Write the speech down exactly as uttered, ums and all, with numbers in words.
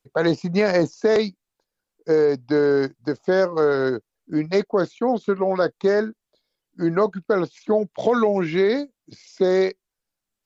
Palestiniens essayent euh, de, de faire euh, une équation selon laquelle une occupation prolongée, c'est